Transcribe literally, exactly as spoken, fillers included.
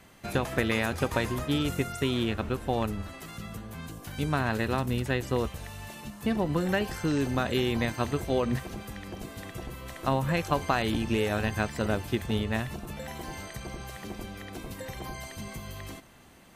จบไปแล้วจบไปที่ยี่สิบสี่ครับทุกคนนี่มาเลยรอบนี้ใส่สุดเนี่ยผมเพิ่งได้คืนมาเองนะครับทุกคนเอาให้เขาไปอีกแล้วนะครับสำหรับคลิปนี้นะ